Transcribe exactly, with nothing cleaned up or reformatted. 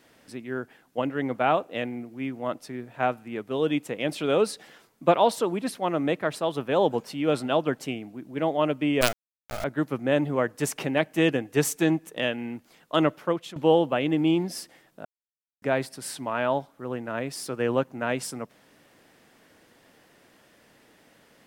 that you're wondering about, and we want to have the ability to answer those. But also, we just want to make ourselves available to you as an elder team. We, we don't want to be a, a group of men who are disconnected and distant and unapproachable by any means. Uh, guys to smile really nice, so they look nice and